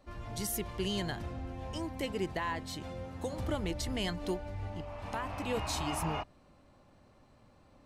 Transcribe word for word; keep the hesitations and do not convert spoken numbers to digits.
disciplina, integridade, comprometimento e patriotismo.